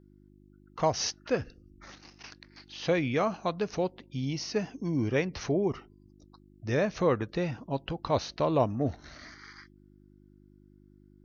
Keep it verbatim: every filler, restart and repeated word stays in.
Kaste. Søya hadde fått i seg ureint fôr. Det førte til at hun kastet lammo.